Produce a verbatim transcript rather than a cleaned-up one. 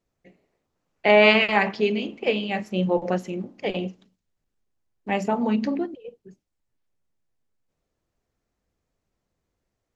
É, aqui nem tem, assim, roupa assim não tem. Mas são muito bonitas.